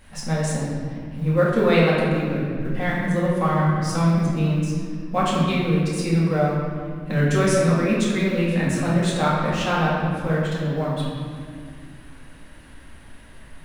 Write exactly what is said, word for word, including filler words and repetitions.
as medicine, and he worked away like a beaver, preparing his little farm, sowing his beans, watching eagerly to see them grow, and rejoicing over each green leaf and slender stalk that shot up and flourished in the warm spring.